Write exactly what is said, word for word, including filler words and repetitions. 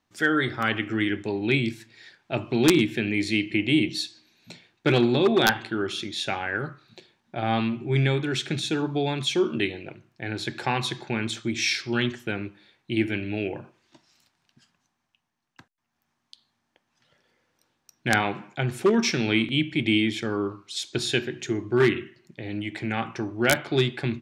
very high degree of belief, of belief in these E P Ds. But a low accuracy sire, um, we know there's considerable uncertainty in them, and as a consequence, we shrink them even more. Now, unfortunately, E P Ds are specific to a breed, and you cannot directly compare